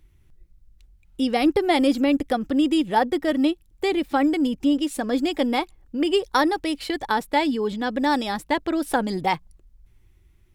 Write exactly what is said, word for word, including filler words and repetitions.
Event management company दी रद्द करने ते रिफंड नीतियें गी समझने कन्नै मिगी अनअपेक्षत आस्तै योजना बनाने आस्तै भरोसा मिलदा ऐ।